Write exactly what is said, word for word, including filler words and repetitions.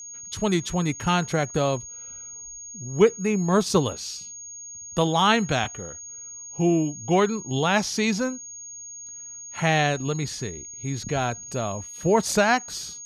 twenty twenty contract of Whitney Mercilus, the linebacker, who Gordon last season had, let me see, he's got uh, four sacks,